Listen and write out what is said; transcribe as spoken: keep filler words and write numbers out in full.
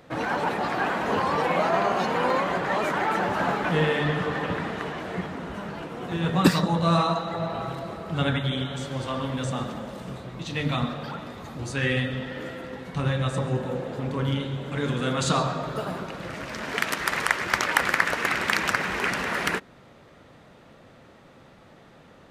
えー、ファンサポーター並びにスポンサーの皆さん、いちねんかんご声援、多大なサポート本当にありがとうございました。